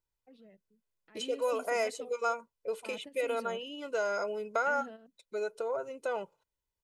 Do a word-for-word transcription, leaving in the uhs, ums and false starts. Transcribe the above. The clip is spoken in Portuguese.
Projeto. E Aí, chegou, assim, você é, vai chegou lá, eu fiquei falar, tá sem esperando J. ainda o embarque, Aham. coisa toda, então.